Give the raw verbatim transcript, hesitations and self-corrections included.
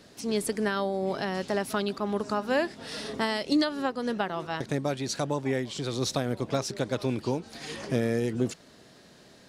sygnału telefonii komórkowych i nowe wagony barowe. Jak najbardziej schabowy i jajecznica zostają jako klasyka gatunku. Jakby